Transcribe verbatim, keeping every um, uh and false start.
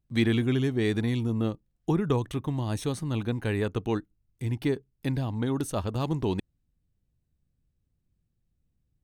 വിരലുകളിലെ വേദനയിൽ നിന്ന് ഒരു ഡോക്ടർക്കും ആശ്വാസം നൽകാൻ കഴിയാത്തപ്പോൾ എനിക്ക് എന്റെ അമ്മയോട് സഹതാപം തോന്നി.